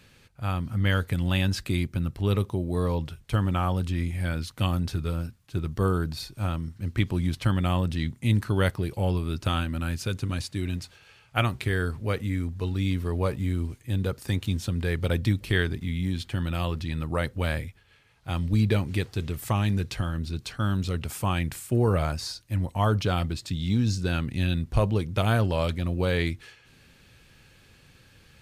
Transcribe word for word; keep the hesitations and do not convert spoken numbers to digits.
um, American landscape and the political world, terminology has gone to the to the birds, um, and people use terminology incorrectly all of the time. And I said to my students, I don't care what you believe or what you end up thinking someday, but I do care that you use terminology in the right way. Um, we don't get to define the terms. The terms are defined for us, and our job is to use them in public dialogue in a way